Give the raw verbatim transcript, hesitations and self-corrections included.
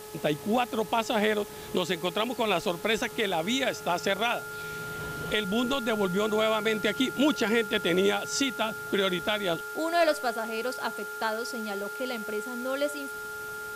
y cuatro pasajeros, nos encontramos con la sorpresa que la vía está cerrada. El bus nos devolvió nuevamente aquí. Mucha gente tenía citas prioritarias. Uno de los pasajeros afectados señaló que la empresa no les informó